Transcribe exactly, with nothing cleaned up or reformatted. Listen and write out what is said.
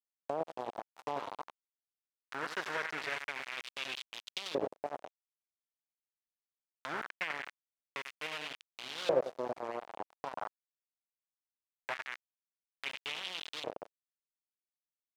This is what these fMRI studies do.